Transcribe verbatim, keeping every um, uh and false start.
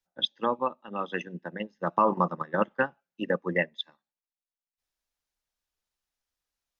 Es troba en els ajuntaments de Palma de Mallorca i de Pollença.